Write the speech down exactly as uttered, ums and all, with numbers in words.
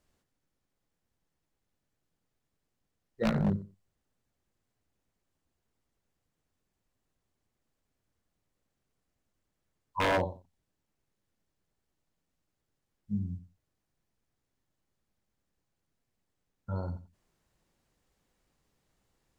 Dạ. Ồ. Ừ. À.